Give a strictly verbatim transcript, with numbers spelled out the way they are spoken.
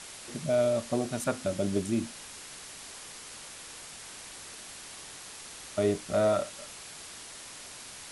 تبقى قيمتها ثابتة بل بتزيد. طيب آه،